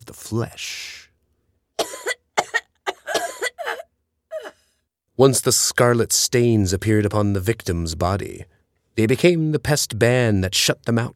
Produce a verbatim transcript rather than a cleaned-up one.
the flesh. Once the scarlet stains appeared upon the victim's body, they became the pest ban that shut them out